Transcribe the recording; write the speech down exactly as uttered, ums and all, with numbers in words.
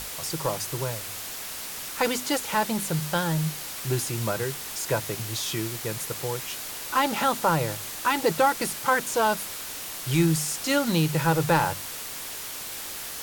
across, across the way. "I was just having some fun," Lucy muttered, scuffing his shoe against the porch. "I'm Hellfire. I'm the darkest parts of—" "You still need to have a bath."